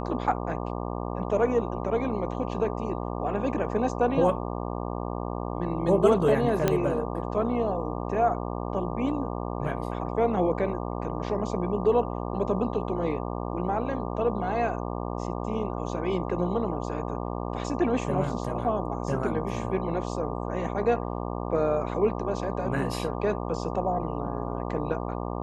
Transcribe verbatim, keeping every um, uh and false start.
اطلب حقك. انت راجل انت راجل ما تاخدش ده كتير. وعلى فكره في ناس تانية هو من من هو دول برضه يعني تانية خلي زي بالك بريطانيا وبتاع طالبين، يعني ماشي حرفيا هو كان كان المشروع مثلا ب مية دولار، هم طالبين تلتمية، والمعلم طالب معايا ستين او سبعين، كان المينيمم ساعتها. فحسيت ان مفيش منافسه تمام تمام الصراحه، ما حسيت ان تمام مفيش في تمام منافسه في اي حاجه. فحاولت بقى ساعتها اقدم في ماشي شركات، بس طبعا آه، كان لا